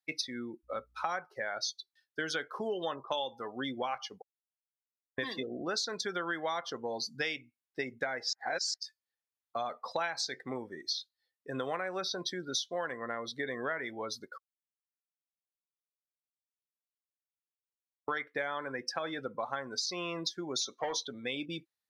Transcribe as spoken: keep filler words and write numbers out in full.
to a podcast. There's a cool one called The Rewatchable. Hmm. If you listen to The Rewatchables, they they dissect uh, classic movies. And the one I listened to this morning when I was getting ready was the breakdown, and they tell you the behind the scenes, who was supposed to maybe